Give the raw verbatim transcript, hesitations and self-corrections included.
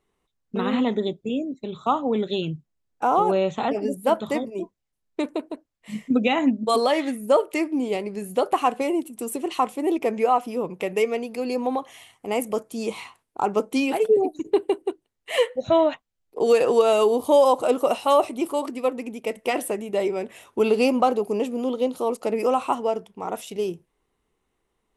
معاها مم. لدغتين في الخاء والغين. اه ده وسألت بس كنت بالظبط ابني. خاطئة. بجد. والله بالظبط ابني، يعني بالظبط حرفيا انت بتوصفي الحرفين اللي كان بيقع فيهم. كان دايما يجي يقول لي يا ماما انا عايز بطيح على البطيخ. ايوه. وحوح. و- و- وخوخ الحوح دي، خوخ دي برضه، دي كانت كارثه دي دايما. والغين برضه ما كناش بنقول غين خالص، كانوا بيقولوا حاه برضه، ما اعرفش ليه.